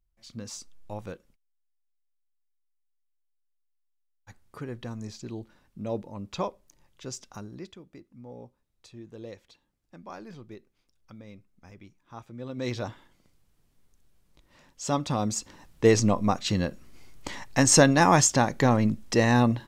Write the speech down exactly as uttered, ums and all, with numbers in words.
exactness of it. I could have done this little knob on top just a little bit more to the left. And by a little bit, I mean maybe half a millimeter. Sometimes there's not much in it. And so now I start going down